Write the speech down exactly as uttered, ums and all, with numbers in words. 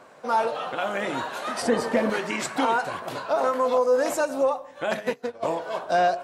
Mal. Ah oui, c'est ce qu'elles me disent toutes. À, à un moment donné, ça se voit. Ouais. Bon. Euh,